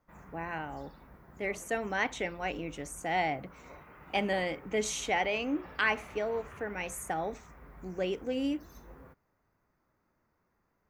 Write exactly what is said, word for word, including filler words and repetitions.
Wow. There's so much in what you just said. And the the shedding, I feel for myself lately